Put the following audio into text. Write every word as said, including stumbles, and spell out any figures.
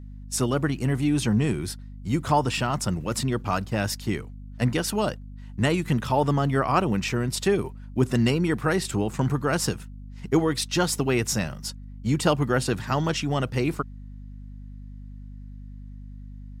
Celebrity interviews or news, you call the shots on what's in your podcast queue. And guess what? Now you can call them on your auto insurance too, with the Name Your Price tool from Progressive. It works just the way it sounds. You tell Progressive how much you want to pay for